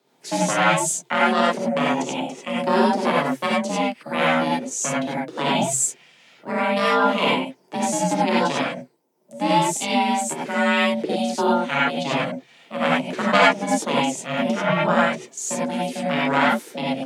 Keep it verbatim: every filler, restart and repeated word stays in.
Exercise I love to meditate and go to that authentic, grounded, centered place where I know, hey, this is the real Jen. This is the kind, peaceful, happy Jen. And I can come back to this place anytime I want, simply through my rough, maybe